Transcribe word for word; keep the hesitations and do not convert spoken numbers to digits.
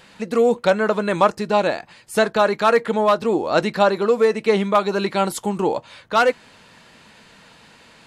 ಇದ್ರೂ ಕನ್ನಡವನ್ನೇ ಮರ್ತಿದ್ದಾರೆ. ಸರ್ಕಾರಿ ಕಾರ್ಯಕ್ರಮವಾದ್ರೂ ಅಧಿಕಾರಿಗಳು ವೇದಿಕೆ ಹಿಂಭಾಗದಲ್ಲಿ ಕಾಣಿಸಿಕೊಂಡ್ರು. ಕಾರ್ಯ